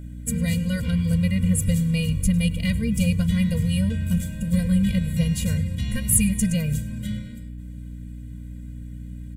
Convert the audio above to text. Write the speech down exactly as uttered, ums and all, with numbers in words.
Wrangler Unlimited has been made to make every day behind the wheel a thrilling adventure. Come see it today.